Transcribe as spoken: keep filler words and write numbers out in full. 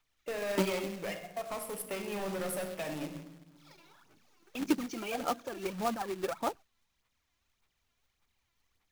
يعني يبقى تخصص تاني ودراسات تانية. انت كنت ميال اكتر للبعد عن الجراحات؟